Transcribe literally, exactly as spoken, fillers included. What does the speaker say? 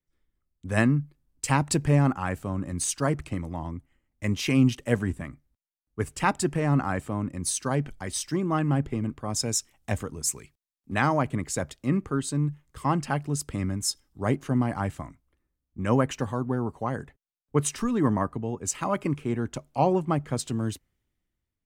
Then, Tap to Pay on iPhone and Stripe came along and changed everything. With Tap to Pay on iPhone and Stripe, I streamlined my payment process effortlessly. Now I can accept in-person, contactless payments right from my iPhone. No extra hardware required. What's truly remarkable is how I can cater to all of my customers